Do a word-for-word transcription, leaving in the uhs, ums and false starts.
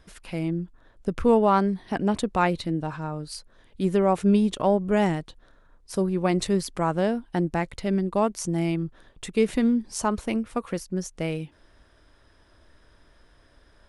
came, the poor one had not a bite in the house, either of meat or bread. So he went to his brother and begged him in God's name to give him something for Christmas Day.